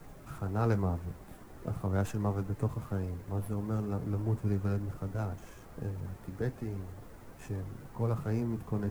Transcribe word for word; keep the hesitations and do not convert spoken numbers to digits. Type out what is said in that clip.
הכנה למוות, החוויה של מוות בתוך החיים, מה זה אומר למות ולהיוולד מחדש. טיבטים שכל החיים מתכוננים